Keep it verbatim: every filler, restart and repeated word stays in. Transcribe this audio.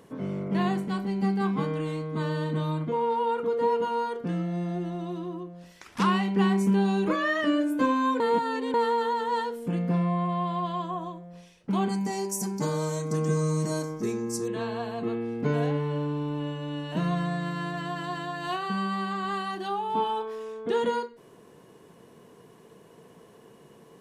There's nothing that a hundred men or more could ever do. I bless the rains down in Africa. Gonna take some time to do the things we never had. Oh, do do.